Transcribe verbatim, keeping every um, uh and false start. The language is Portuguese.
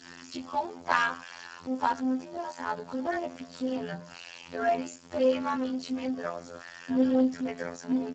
te contar um fato muito engraçado. Quando eu era pequena, eu era extremamente medrosa. Muito medrosa, muito.